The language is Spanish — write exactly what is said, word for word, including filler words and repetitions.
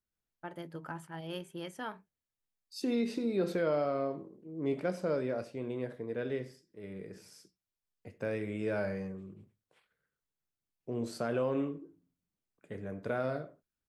parte de tu casa es y eso. Sí, sí, o sea, mi casa, diga- así en líneas generales, es, está dividida en un salón, que es la entrada,